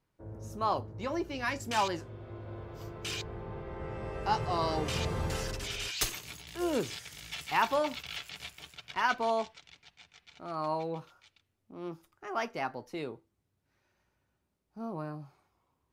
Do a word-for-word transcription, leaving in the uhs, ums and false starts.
Smoke. The only thing I smell is... Uh-oh. Ugh. Apple? Apple. Oh. Mm, I liked apple, too. Oh, well.